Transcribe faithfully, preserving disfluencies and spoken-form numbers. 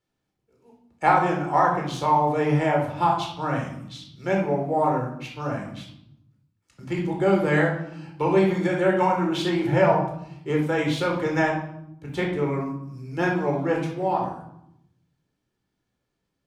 Out in Arkansas, they have hot springs, mineral water springs. And people go there believing that they're going to receive help if they soak in that particular mineral-rich water.